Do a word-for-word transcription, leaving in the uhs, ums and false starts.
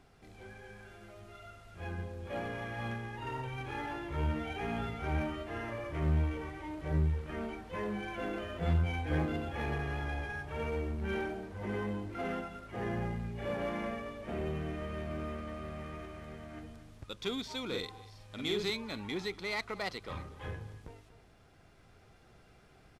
The Two Sulis, amusing and musically acrobatical.